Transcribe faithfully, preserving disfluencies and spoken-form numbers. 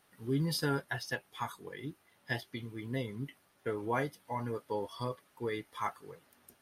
Windsor Estate Parkway has been renamed the Right Honourable Herb Gray Parkway.